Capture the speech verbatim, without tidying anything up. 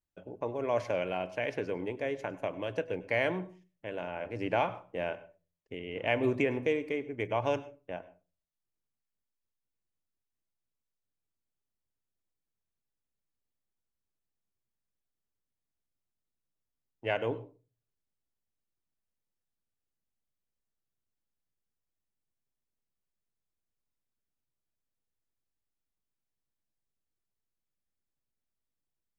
cũng không có lo sợ là sẽ sử dụng những cái sản phẩm ờ, chất lượng kém hay là cái gì đó. Dạ. Thì em ưu tiên cái cái cái việc đó hơn. Dạ. Dạ đúng.